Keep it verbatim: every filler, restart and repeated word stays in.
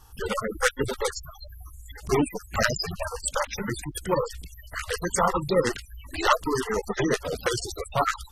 You know, what is it? Proof of passing and inspection is explored. If it's out of date, the operator of the vehicle places the file